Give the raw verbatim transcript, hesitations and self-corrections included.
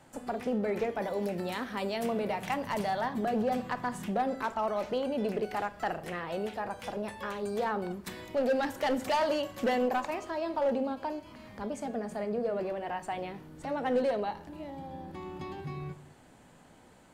Seperti burger pada umumnya, hanya yang membedakan adalah bagian atas ban atau roti ini diberi karakter. Nah, ini karakternya ayam, menggemaskan sekali dan rasanya sayang kalau dimakan. Tapi saya penasaran juga bagaimana rasanya. Saya makan dulu ya, Mbak. Yeah.